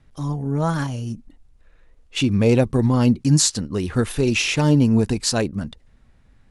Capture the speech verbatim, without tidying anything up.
All right. She made up her mind instantly, her face shining with excitement.